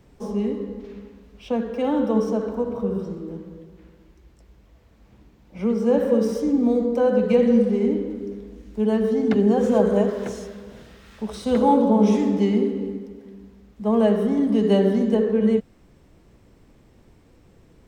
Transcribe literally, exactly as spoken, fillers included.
Chacun dans sa propre ville. Joseph aussi monta de Galilée, de la ville de Nazareth, pour se rendre en Judée, dans la ville de David appelée